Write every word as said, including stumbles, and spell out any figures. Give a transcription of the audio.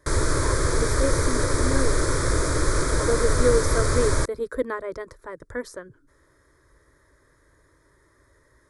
His face seemed familiar, although his view was so weak that he could not identify the person.